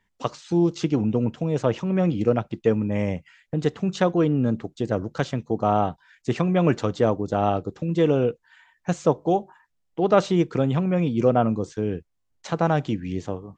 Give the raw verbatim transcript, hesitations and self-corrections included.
박수치기 운동을 통해서 혁명이 일어났기 때문에 현재 통치하고 있는 독재자 루카셴코가 이제 혁명을 저지하고자 그 통제를 했었고, 또다시 그런 혁명이 일어나는 것을 차단하기 위해서